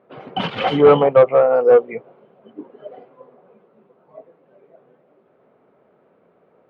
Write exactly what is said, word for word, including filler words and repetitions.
You are my daughter and I love you.